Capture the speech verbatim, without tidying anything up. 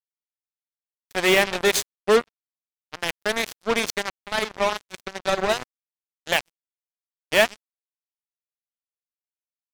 to the end of this group. When they finish, Woody's going to play right. He's going to go where? Left. Yeah?